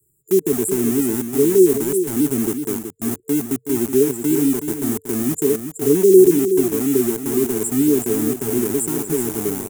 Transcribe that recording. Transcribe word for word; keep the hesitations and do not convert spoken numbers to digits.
ಈತ ಸಮಯ ಒಳ್ಳೆಯ ದಾಸ್ತಾನು ಹೊಂದಿತ್ತು ಮತ್ತು ಟಿಪ್ಪುವಿಗೆ ಶ್ರೀರಂಗ ಪಟ್ಟಣಕ್ಕೆ ಮುಂಚೆ ಬೆಂಗಳೂರು ಮತ್ತು ಬಾಂಬೆಯ ಪಡೆಗಳ ಸಂಯೋಗವನ್ನು ತಡೆಯಲು ಸಾಧ್ಯವಾಗಲಿಲ್ಲ.